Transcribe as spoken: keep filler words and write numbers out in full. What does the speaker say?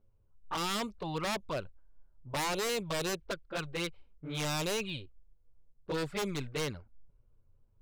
आम तौरा पर बारें ब'रें तक्कर दे ञ्याणें गी तोह्फे मिलदे न।